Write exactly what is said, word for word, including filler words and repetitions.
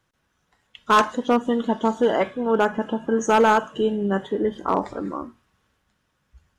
Bratkartoffeln, Kartoffelecken oder Kartoffelsalat gehen natürlich auch immer.